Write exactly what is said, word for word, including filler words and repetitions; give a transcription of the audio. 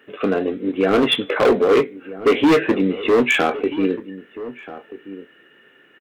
von einem indianischen Cowboy, der hier für die Mission Schafe hielt.